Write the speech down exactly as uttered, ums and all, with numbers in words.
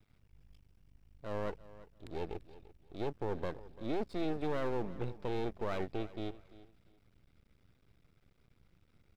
और ये देखिए ये पाउडर, ये चीज जो है वो बेहतरीन क्वालिटी की